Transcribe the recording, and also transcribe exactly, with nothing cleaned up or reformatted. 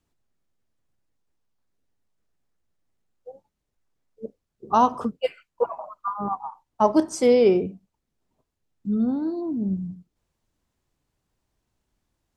아, 그게 그거구나. 아, 그치. 음.